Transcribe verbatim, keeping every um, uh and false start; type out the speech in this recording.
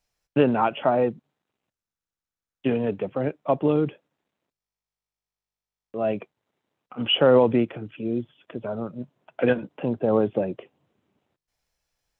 did not try doing a different upload. Like, I'm sure we'll be confused because I don't, I didn't think there was like